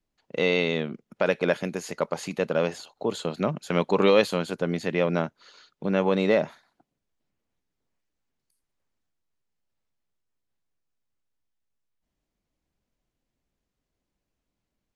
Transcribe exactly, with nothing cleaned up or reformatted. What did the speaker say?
eh, para que la gente se capacite a través de esos cursos, ¿no? Se me ocurrió eso, eso también sería una, una buena idea.